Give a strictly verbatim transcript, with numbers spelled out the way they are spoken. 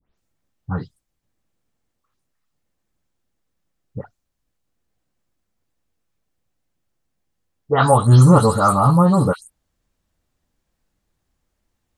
はい。いや、いやもう十分だと思う。あの、あんまり飲んだら